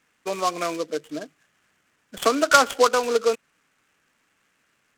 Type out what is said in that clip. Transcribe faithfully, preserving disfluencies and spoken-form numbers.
Loan வாங்கினவங்க பிரச்சனை. சொந்த காசு போட்டவங்களுக்கு வந்து